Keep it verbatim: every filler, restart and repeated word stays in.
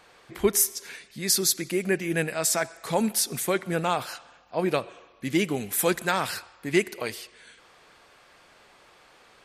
Putzt, Jesus begegnet ihnen, er sagt, kommt und folgt mir nach. Auch wieder Bewegung, folgt nach, bewegt euch.